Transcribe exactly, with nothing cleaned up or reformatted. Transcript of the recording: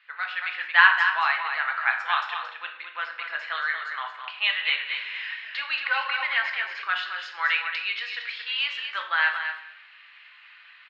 Russia, because that's why the Democrats lost. It wasn't because Hillary was an awful candidate. Do we go, we've been asking this question this morning, do you just appease the left